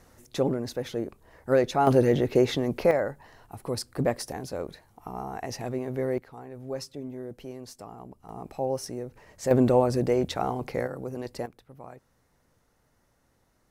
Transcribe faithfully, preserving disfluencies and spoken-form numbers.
Children, especially early childhood education and care, of course Quebec stands out uh, as having a very kind of Western European style uh, policy of seven dollars a day child care with an attempt to provide